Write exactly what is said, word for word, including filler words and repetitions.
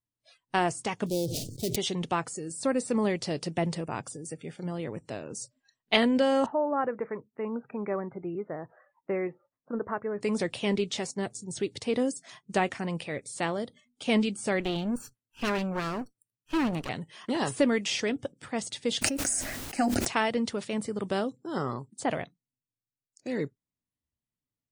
uh, stackable partitioned boxes, sort of similar to, to bento boxes, if you're familiar with those. And a whole lot of different things can go into these. Uh, there's some of the popular things are candied chestnuts and sweet potatoes, daikon and carrot salad, candied sardines, herring roe, herring again, yeah. simmered shrimp, pressed fish cakes, kelp tied into a fancy little bow, oh. et cetera. Very